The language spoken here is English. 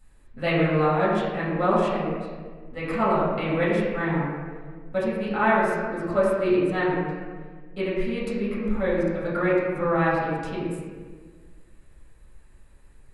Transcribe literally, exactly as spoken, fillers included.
They were large and well-shaped, their colour a reddish-brown, but if the iris was closely examined, it appeared to be composed of a great variety of tints.